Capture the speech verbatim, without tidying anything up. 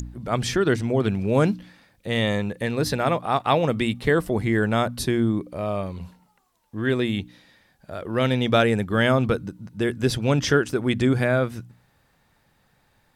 I'm sure there's more than one. And and listen, I don't. I, I want to be careful here not to um, really uh, run anybody in the ground. But th- there, this one church that we do have,